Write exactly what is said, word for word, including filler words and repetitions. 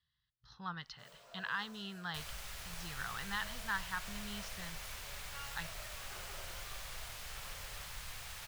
plummeted. And I mean like zero. And that has not happened to me since I